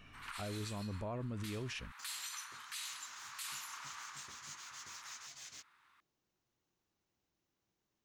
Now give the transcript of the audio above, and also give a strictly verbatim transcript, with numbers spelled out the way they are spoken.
I was on the bottom of the ocean.